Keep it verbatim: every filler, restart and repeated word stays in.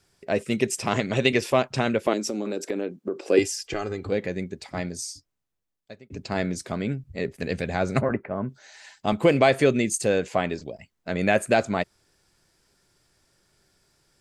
I think it's time. I think it's fi- time to find someone that's going to replace Jonathan Quick. I think the time is, I think the time is coming if if it hasn't already come. Um, Quinton Byfield needs to find his way. I mean, that's that's my.